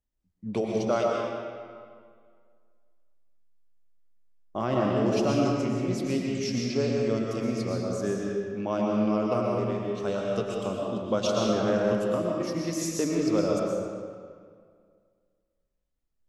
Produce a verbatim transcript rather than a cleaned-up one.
Doğuştan, aynen doğuştan getirdiğimiz bir düşünce yöntemimiz var. Bizi maymunlardan beri hayatta tutan, ilk baştan beri hayatta tutan bir düşünce sistemimiz var aslında.